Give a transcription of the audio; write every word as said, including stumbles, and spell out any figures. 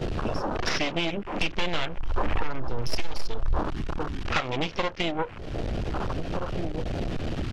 civil y penal, contencioso, administrativo, administrativo